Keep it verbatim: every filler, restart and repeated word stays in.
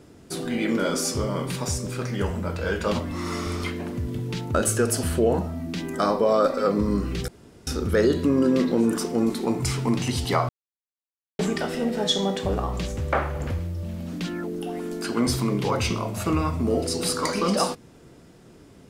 Zugegeben, er ist äh, fast ein Vierteljahrhundert älter als der zuvor, aber ähm, Welten und, und, und, und Lichtjahre. Sieht auf jeden Fall schon mal toll aus. Übrigens von einem deutschen Abfüller, Malts of Scotland.